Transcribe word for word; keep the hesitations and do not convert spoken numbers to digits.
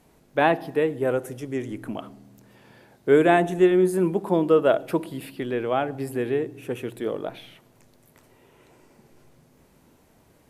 Belki de yaratıcı bir yıkıma. Öğrencilerimizin bu konuda da çok iyi fikirleri var, bizleri şaşırtıyorlar.